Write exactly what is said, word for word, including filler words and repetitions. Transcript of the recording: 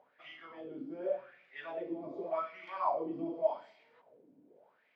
qui, comme on le sait, est la décoration la plus rare remise en force.